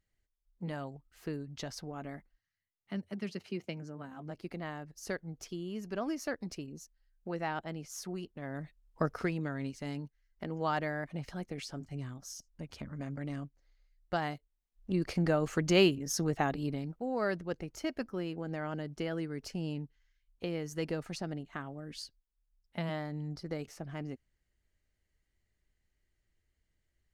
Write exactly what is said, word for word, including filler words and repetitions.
no food, just water. And there's a few things allowed. Like you can have certain teas, but only certain teas without any sweetener or cream or anything, and water. And I feel like there's something else. I can't remember now. But you can go for days without eating. Or what they typically, when they're on a daily routine, is they go for so many hours. And they sometimes